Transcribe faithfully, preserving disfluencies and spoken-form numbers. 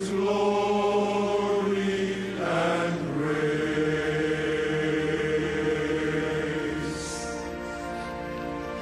glory and grace.